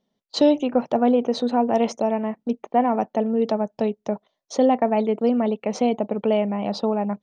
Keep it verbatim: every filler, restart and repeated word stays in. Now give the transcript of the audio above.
Söögikohta valides usalda restorane, mitte tänavatel müüdavat toitu, sellega väldid võimalikke seedeprobleeme ja soolena